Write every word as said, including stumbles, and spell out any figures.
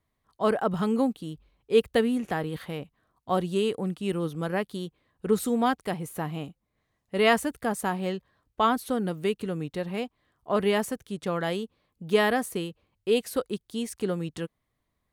اور ابہنگوں کی ایک طویل تاریخ ہے اور یہ ان کی روزمرہ کی رسومات کا حصہ ہیں ریاست کا ساحل پانچ سو نوے کلومیٹر ہے اور ریاست کی چوڑائی گیارہ سے ایک سو اکیس کلومیٹر